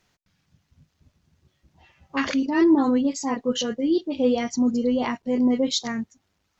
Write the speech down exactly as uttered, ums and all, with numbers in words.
اخیراً نامهٔ سرگشاده‌ای به هیئت مدیرۀ اپل نوشتند.